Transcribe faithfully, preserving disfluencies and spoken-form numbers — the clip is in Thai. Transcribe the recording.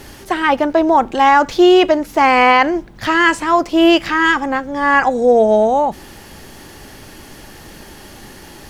จ่ายกันไปหมดแล้วที่เป็นแสนค่าเช่าที่ค่าพนักงานโอ้โห